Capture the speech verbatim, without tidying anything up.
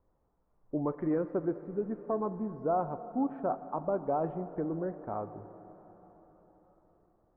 Uma criança vestida de forma bizarra puxa a bagagem pelo mercado.